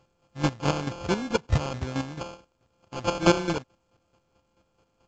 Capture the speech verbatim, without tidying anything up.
You've gone through the problem with good.